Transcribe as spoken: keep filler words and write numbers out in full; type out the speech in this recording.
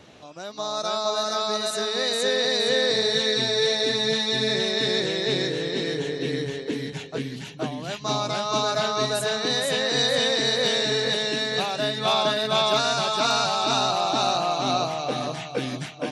मैं मारा से मैं मारा से अरे वारे वारे